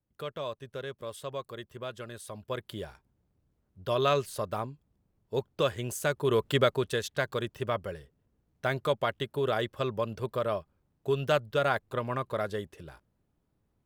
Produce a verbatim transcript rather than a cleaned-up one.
ନିକଟ ଅତୀତରେ ପ୍ରସବ କରିଥିବା ଜଣେ ସମ୍ପର୍କୀୟା, ଦଲାଲ୍ ସଦାମ୍, ଉକ୍ତ ହିଂସାକୁ ରୋକିବାକୁ ଚେଷ୍ଟା କରିଥିବାବେଳେ ତାଙ୍କ ପାଟିକୁ ରାଇଫଲ୍ ବନ୍ଧୁକର କୁନ୍ଦା ଦ୍ୱାରା ଆକ୍ରମଣ କରାଯାଇଥିଲା ।